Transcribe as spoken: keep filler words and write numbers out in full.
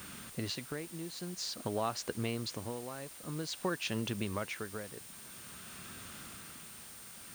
It is a great nuisance, a loss that maims the whole life, a misfortune to be much regretted.